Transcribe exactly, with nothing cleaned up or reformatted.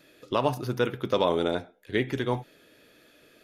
Lavastuse terviku tabamine ja kõikide komp-